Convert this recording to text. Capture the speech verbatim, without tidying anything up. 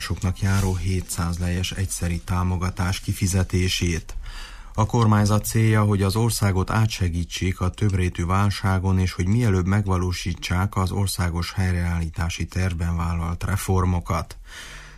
soknak járó hétszáz lejes egyszeri támogatás kifizetését. A kormányzat célja, hogy az országot átsegítsék a többrétű válságon, és hogy mielőbb megvalósítsák az országos helyreállítási tervben vállalt reformokat.